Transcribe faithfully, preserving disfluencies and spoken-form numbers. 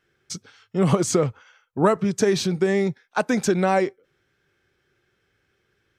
You know, it's a reputation thing. I think tonight,